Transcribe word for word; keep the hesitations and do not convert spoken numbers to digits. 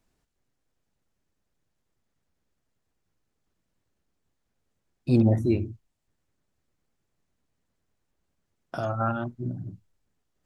Y no así. Ah,